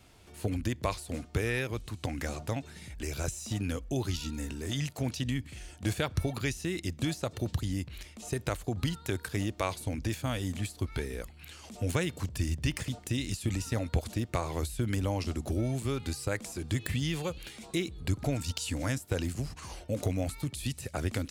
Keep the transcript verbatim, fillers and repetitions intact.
fondé par son père tout en gardant les racines originelles. Il continue de faire progresser et de s'approprier cet afrobeat créé par son défunt et illustre père. On va écouter, décrypter et se laisser emporter par ce mélange de groove, de sax, de cuivre et de conviction. Installez-vous, on commence tout de suite avec un